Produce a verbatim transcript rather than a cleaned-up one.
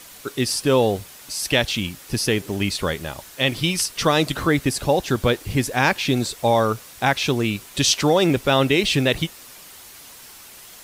is still sketchy, to say the least, right now. And he's trying to create this culture, but his actions are actually destroying the foundation that he